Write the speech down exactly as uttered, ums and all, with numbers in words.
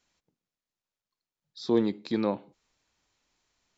соник кино